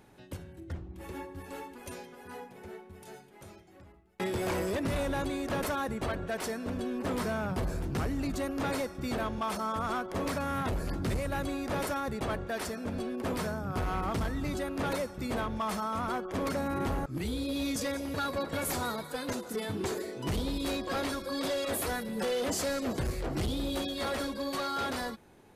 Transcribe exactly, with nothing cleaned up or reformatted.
నేల మీద జారి పడ్డ చంద్రుడా మళ్ళీ జన్మ ఎత్తిన మహాత్ముడా నేల మీద జారి పడ్డ చంద్రుడా మళ్ళీ జన్మ ఎత్తిన మహాత్ముడా నీ జన్మ ఒక స్వాతంత్ర్యం నీ పలుకులే సందేశం నీ అడుగు